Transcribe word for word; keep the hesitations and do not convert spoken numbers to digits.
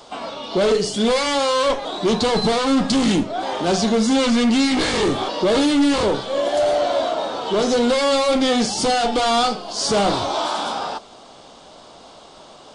Kwa hiyo ni tofauti na siku zile zingine. Kwa hivyo kwanza leo ni saba saba.